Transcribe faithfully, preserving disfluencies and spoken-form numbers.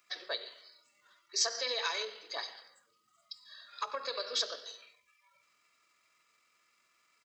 पाहिजे की सत्य हे आहे तिथे आहे, आपण ते बदलू शकत नाही.